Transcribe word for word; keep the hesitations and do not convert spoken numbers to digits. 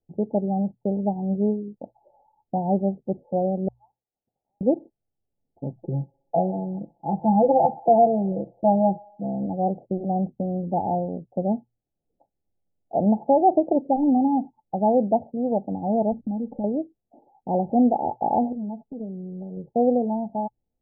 better يعني skills عندي وعايزة أظبط شوية اللغة. اوكي. آه، عشان عايزة بقى أشتغل شوية في مجال freelancing بقى وكده. محتاجة فكرة يعني إن أنا أزود دخلي ويبقى معايا رأس مال كويس علشان بقى أأهل نفسي لل- للشغل اللي أنا فيه